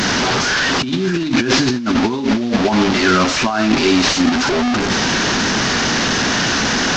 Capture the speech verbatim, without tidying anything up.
He usually dresses in a World War One era flying ace uniform.